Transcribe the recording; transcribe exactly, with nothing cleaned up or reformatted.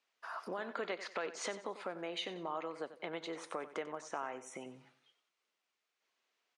One could exploit simple formation models of images for demosizing.